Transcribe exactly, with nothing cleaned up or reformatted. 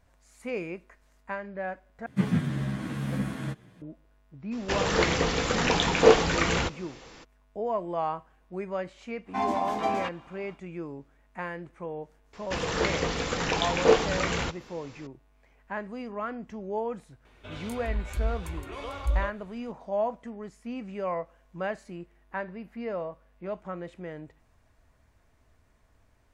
sake and the the one you. O Allah, we worship you only and pray to you and pro prostrate ourselves before you. And we run towards you and serve you, and we hope to receive your mercy, and we fear your punishment.